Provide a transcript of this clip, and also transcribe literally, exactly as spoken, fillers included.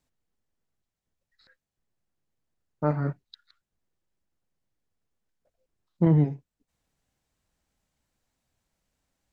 हाँ हाँ। हम्म हम्म।